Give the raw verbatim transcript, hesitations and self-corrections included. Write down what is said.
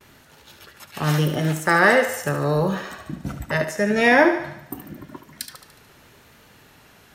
on the inside. So that's in there.